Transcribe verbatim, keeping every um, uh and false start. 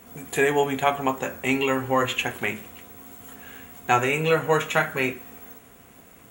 Today we'll be talking about the angler horse checkmate. Now the angler horse checkmate